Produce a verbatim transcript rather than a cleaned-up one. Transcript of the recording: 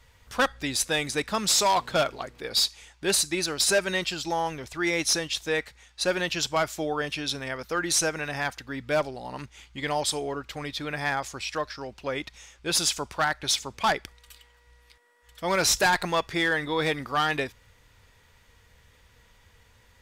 prep these things. They come saw cut like this. This these are seven inches long. They're three eighths inch thick, seven inches by four inches, and they have a thirty-seven and a half degree bevel on them. You can also order twenty-two and a half for structural plate. This is for practice for pipe. So I'm going to stack them up here and go ahead and grind it.